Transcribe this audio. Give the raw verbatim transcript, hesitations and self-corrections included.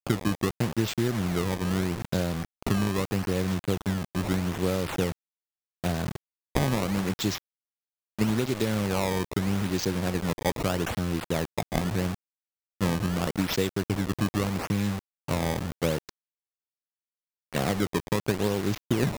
could be different this year. I mean, they'll have a new, um, the new, I think they have a new coach in the room as well. So, um, I don't know. I mean, it's just, when you look at Darren Waller, to me, he just doesn't have as much upside as some of these guys behind him. You know, he might be safer because he's a people on the team. Um, but, yeah, I just a perfect world this year.